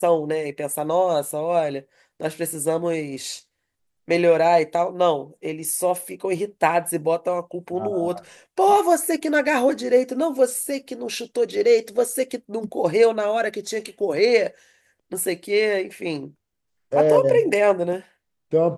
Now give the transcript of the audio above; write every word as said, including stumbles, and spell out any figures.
ação, né? E pensar, nossa, olha, nós precisamos melhorar e tal. Não, eles só ficam irritados e botam a culpa um no outro. Ah, Pô, você que não agarrou direito, não, você que não chutou direito, você que não correu na hora que tinha que correr, não sei o quê, enfim. Mas tô é, aprendendo, né? tem uma